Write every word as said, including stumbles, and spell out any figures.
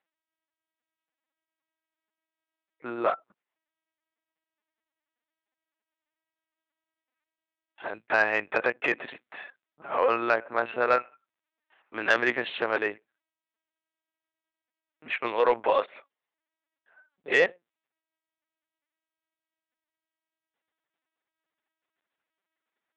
لأ. أنت هنتاتك كترت، هاقول لك مثلًا من أمريكا الشمالية. مش من أوروبا أصلًا. إيه؟